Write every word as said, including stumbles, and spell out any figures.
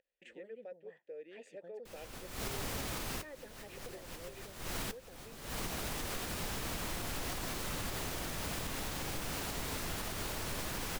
除了运动外，还喜欢做小吃。大江还是不敢承认说，我想运动。